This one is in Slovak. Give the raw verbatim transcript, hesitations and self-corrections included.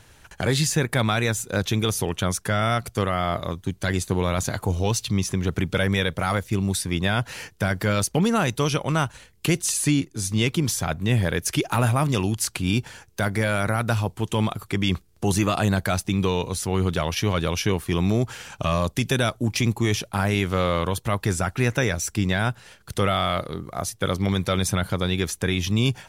Režisérka Mária Čengel-Solčanská, ktorá tu takisto bola raz ako hosť, myslím, že pri premiére práve filmu Sviňa, tak spomínala aj to, že ona, keď si s niekým sadne herecky, ale hlavne ľudský, tak rada ho potom ako keby pozýva aj na casting do svojho ďalšieho a ďalšieho filmu. Ty teda účinkuješ aj v rozprávke Zakliatá jaskyňa, ktorá asi teraz momentálne sa nachádza niekde v Strížni